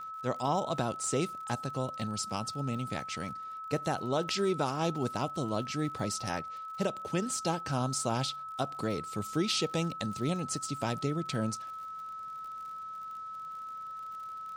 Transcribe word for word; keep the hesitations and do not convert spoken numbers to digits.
They're all about safe, ethical, and responsible manufacturing. Get that luxury vibe without the luxury price tag. Hit up quince.com slash upgrade for free shipping and three sixty-five day returns.